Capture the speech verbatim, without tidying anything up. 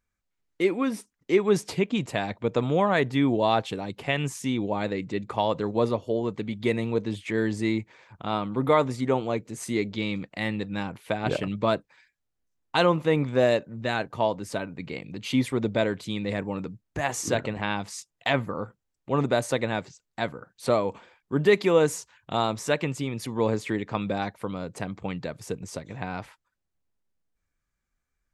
It was it was ticky-tack, but the more I do watch it, I can see why they did call it. There was a hole at the beginning with his jersey. Um, regardless, you don't like to see a game end in that fashion, yeah. but I don't think that that call decided the game. The Chiefs were the better team. They had one of the best second yeah. halves ever. One of the best second halves ever. So ridiculous. Um, second team in Super Bowl history to come back from a ten-point deficit in the second half.